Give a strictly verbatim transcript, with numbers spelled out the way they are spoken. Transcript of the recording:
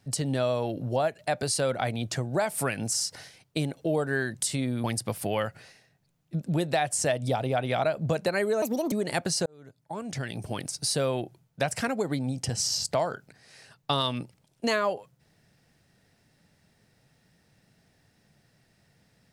to know what episode I need to reference in order to points before. With that said, yada, yada, yada. But then I realized we didn't do an episode on turning points. So that's kind of where we need to start. Um, now,